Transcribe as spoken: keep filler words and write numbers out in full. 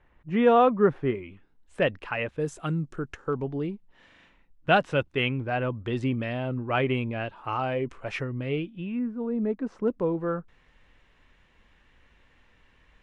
"Geography," said Caiaphas unperturbably. "That's a thing that a busy man writing at high pressure may easily make a slip over."